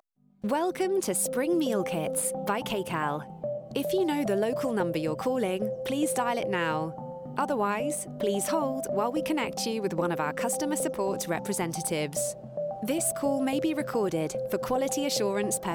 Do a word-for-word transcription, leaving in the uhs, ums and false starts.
Welcome to Spring Meal Kits by Kcal. If you know the local number you're calling, please dial it now. Otherwise, please hold while we connect you with one of our customer support representatives. This call may be recorded for quality assurance purposes.